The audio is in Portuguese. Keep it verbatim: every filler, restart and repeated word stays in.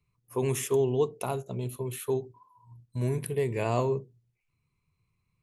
Foi um show lotado também, foi um show muito legal.